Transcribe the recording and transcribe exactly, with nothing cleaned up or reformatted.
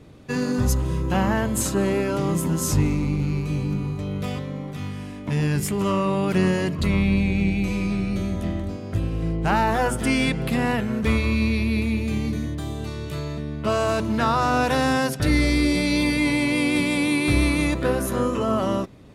And sails the sea. It's loaded deep, as deep can be, but not as deep as the love